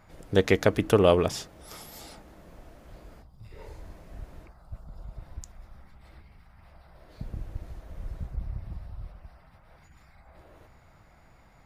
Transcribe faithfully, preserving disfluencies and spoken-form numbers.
¿De qué capítulo hablas?